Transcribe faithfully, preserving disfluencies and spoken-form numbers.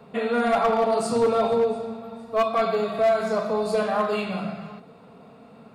الله ورسوله فقد فاز فوزا عظيما.